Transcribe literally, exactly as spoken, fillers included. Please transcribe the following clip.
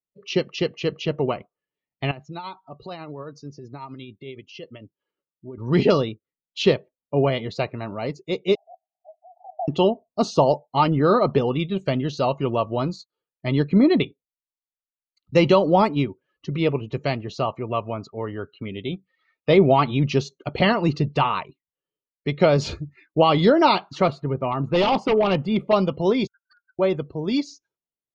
chip, chip, chip, chip away. And it's not a play on words, since his nominee, David Chipman, would really chip away at your Second Amendment rights. It, it mental assault on your ability to defend yourself, your loved ones, and your community. They don't want you to be able to defend yourself, your loved ones, or your community. They want you just apparently to die. Because while you're not trusted with arms, they also want to defund the police. The way the police